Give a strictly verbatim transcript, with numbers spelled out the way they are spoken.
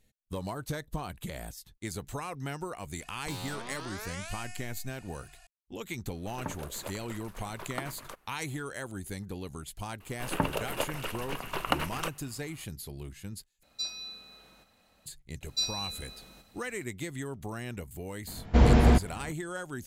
The Martech Podcast is a proud member of the I Hear Everything Podcast Network. Looking to launch or scale your podcast? I Hear Everything delivers podcast production, growth, and monetization solutions into profit. Ready to give your brand a voice? Visit I Hear Everything.